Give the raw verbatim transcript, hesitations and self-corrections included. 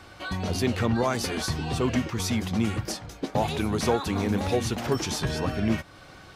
As income rises, so do perceived needs, often resulting in impulsive purchases like a new